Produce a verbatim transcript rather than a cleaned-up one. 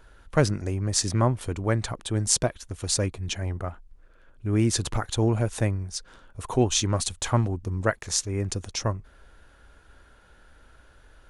Presently Missus Mumford went up to inspect the forsaken chamber. Louise had packed all her things. Of course she must have tumbled them recklessly into the trunk.